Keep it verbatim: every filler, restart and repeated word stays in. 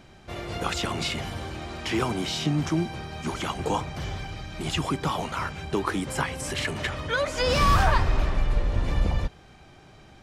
要相信，只要你心中有阳光，你就会到哪儿都可以再次生长。陆时耀。